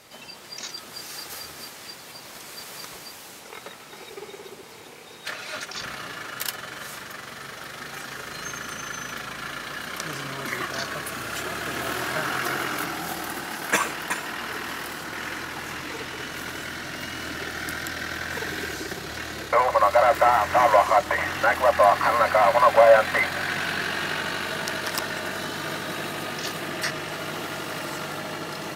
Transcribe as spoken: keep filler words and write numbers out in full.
Kun kerätään kaavakatti, näkyvät hannakaa kun on ajanti.